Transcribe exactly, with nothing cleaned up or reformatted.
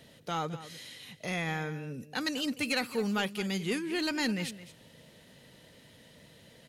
av eh, ja, men integration varken med djur eller människor.